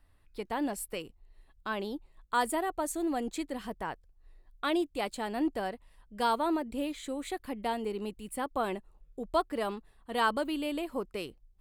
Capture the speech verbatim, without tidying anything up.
क्यता नसते आणि आजारापासून वंचित राहतात आणि त्याच्यानंतर गावामध्ये शोषखड्डा निर्मितीचा पण उपक्रम राबविलेले होते.